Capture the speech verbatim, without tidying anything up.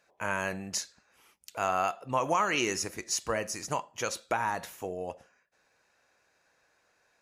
And uh, my worry is if it spreads, it's not just bad for